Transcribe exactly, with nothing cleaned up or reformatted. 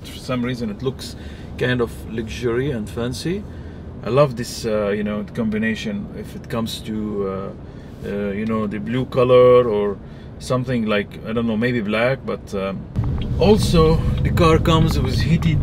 For some reason it looks kind of luxury and fancy. I love this, uh, you know, combination. If it comes to, uh, uh, you know, the blue color or something like, I don't know, maybe black. But um, also the car comes with heated